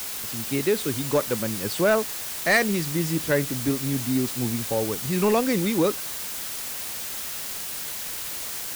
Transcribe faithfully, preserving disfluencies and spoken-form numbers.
H K dia, so he got the money as well. And he's busy trying to build new deals moving forward. He's no longer in WeWork.